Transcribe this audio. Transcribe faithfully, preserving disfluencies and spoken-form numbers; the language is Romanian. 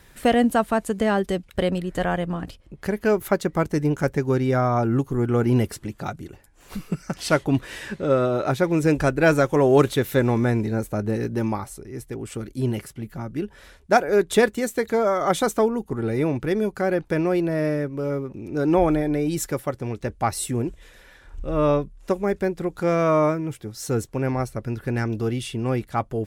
diferența față de alte premii literare mari? Cred că face parte din categoria lucrurilor inexplicabile. Așa cum, așa cum se încadrează acolo orice fenomen din ăsta de, de masă. Este ușor inexplicabil, dar cert este că așa stau lucrurile. E un premiu care pe noi ne, nouă ne, ne iscă foarte multe pasiuni, tocmai pentru că, nu știu să spunem asta, pentru că ne-am dorit și noi ca